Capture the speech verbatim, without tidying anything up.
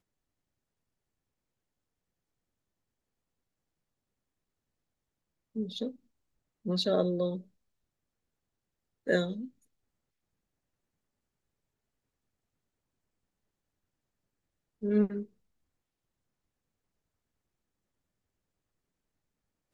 ما شاء ما شاء الله. آه. مم.